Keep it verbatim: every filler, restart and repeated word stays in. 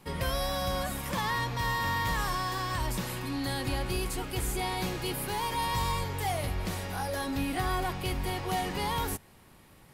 Luz jamás. Nadie ha dicho que sea indiferente a la mirada que te vuelve a